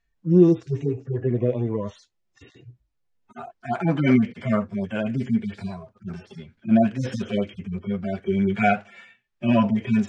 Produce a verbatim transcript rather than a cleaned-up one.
realistically, they're going to get any Ross to see. Uh, I'm going to make the counter point that I do think there's talent on this team. And that this is why people go back to. And we've got an all Big Ten